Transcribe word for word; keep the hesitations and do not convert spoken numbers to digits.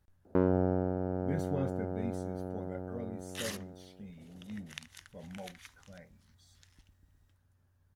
This was the basis for the early settling scheme used for most claims.